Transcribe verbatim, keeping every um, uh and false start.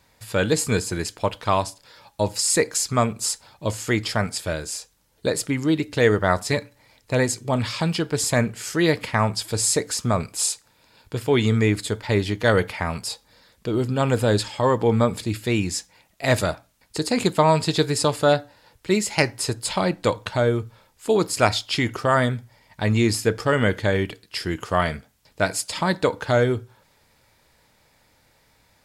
for listeners to this podcast of six months of free transfers. Let's be really clear about it. That is one hundred percent free account for six months before you move to a pay-as-you-go account, but with none of those horrible monthly fees ever. To take advantage of this offer, please head to tide.co forward slash true crime and use the promo code TrueCrime. That's tide.co